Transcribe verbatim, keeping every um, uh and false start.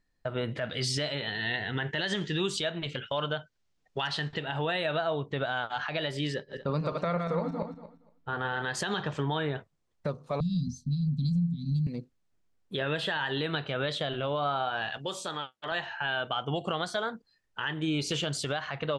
طب طب ازاي؟ آه، ما انت لازم تدوس يا ابني في الحوار ده، وعشان تبقى هواية بقى وتبقى حاجة لذيذة. طب انت بتعرف تعوم؟ انا انا سمكة في المية. طب خلاص، لا انت لازم تعلمني. يا باشا اعلمك يا باشا، اللي هو بص انا رايح آه، بعد بكرة مثلا، عندي سيشن سباحة كده